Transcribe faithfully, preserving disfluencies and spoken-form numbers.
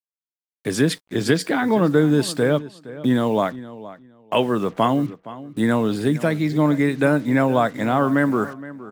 is this is this guy going to do this step, you know, like over the phone? You know, does he think he's going to get it done? You know, like, and I remember